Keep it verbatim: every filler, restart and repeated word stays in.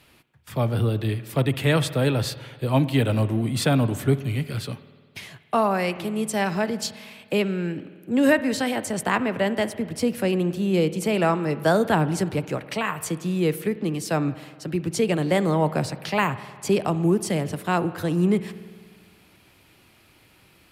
fra, hvad hedder det, fra det kaos, der ellers øh, omgiver dig, når du, især når du er flygtning, ikke? Altså. Og øh, Kanita Hodic, øhm, nu hørte vi jo så her til at starte med, hvordan Dansk Bibliotekforening, de, de taler om, hvad der ligesom bliver gjort klar til de øh, flygtninge, som, som bibliotekerne landet over gør sig klar til at modtage, altså fra Ukraine.